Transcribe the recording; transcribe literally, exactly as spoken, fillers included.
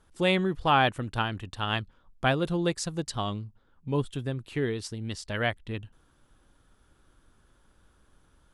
Flame replied from time to time by little licks of the tongue, most of them curiously misdirected.